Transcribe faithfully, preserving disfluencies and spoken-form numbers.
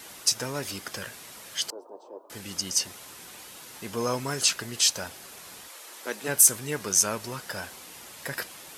дала Виктор, что означает победитель. И была у мальчика мечта подняться в небо за облака, как